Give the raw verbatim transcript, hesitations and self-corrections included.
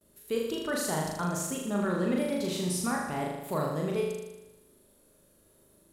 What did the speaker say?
fifty percent on the Sleep Number limited edition smart bed for a limited